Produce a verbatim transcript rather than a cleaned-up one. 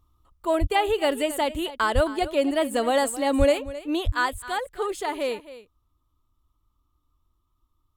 कोणत्याही गरजेसाठी आरोग्य केंद्र जवळ असल्यामुळे मी आजकाल खुश आहे.